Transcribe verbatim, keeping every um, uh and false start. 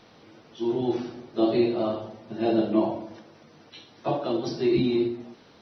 ظروف دقيقة من هذا النوع. تبقى المصداقية